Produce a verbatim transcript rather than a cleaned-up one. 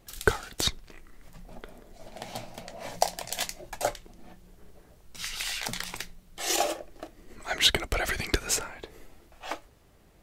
cards. I'm just gonna put everything to the side.